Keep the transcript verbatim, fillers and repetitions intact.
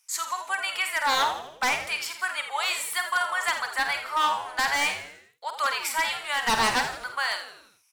सुबुंफोरनि गेजेराव बाइक टेक्सिफोरनि बयजोंबो मोजां मोनजानायखौ नुनानै अट' रिक्शा इउनियना रागा जोंदोंमोन।